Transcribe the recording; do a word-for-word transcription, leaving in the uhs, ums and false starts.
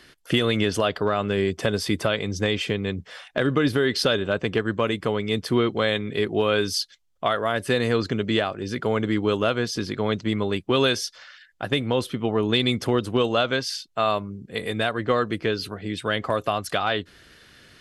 feeling is like around the Tennessee Titans nation, and everybody's very excited. I think everybody going into it when it was, all right, Ryan Tannehill is going to be out. Is it going to be Will Levis? Is it going to be Malik Willis? I think most people were leaning towards Will Levis um, in that regard because he's Ran Carthon's guy.